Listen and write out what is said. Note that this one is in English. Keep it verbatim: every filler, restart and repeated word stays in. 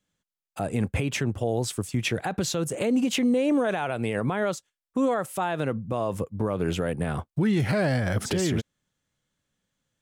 uh, in patron polls for future episodes, and you get your name read out on the air. Myros, who are five and above brothers right now? We have Sisters. David.